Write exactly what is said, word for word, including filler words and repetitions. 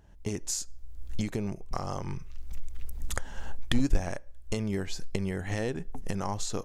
it's you can um, do that in your in your head and also